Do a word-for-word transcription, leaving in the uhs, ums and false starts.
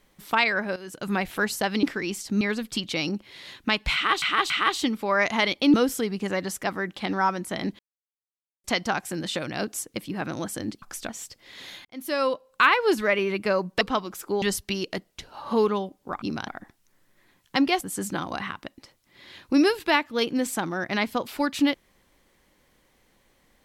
fire hose of my first seven increased years of teaching. My pas- passion for it had in mostly because I discovered Ken Robinson. TED Talks in the show notes if you haven't listened. And so I was ready to go to public school, just be a total Rocky Mother. I'm guessing this is not what happened. We moved back late in the summer, and I felt fortunate